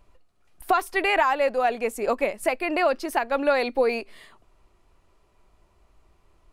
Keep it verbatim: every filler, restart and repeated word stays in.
first day రాలేదు అలిగేసి, okay second day వచ్చి సగంలో వెళ్ళిపోయి